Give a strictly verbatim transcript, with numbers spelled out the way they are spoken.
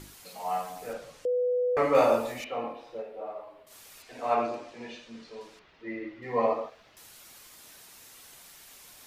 Smile. Yeah. I remember Duchamp said, um, an art isn't finished until the viewer